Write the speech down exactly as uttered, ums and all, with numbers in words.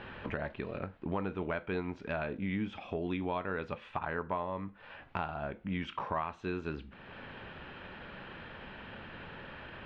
Dracula. One of the weapons, uh, you use holy water as a firebomb, uh, use crosses as